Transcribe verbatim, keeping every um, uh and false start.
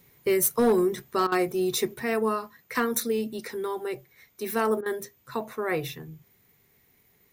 is owned by the Chippewa County Economic Development Corporation.